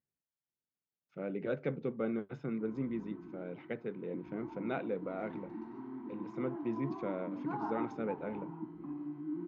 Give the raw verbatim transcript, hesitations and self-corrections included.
فالإيجارات كانت بتبقى إن مثلا البنزين بيزيد، فالحاجات اللي يعني فاهم، فالنقل بقى أغلى، السماد بيزيد، ففكرة الزراعة نفسها بقت أغلى.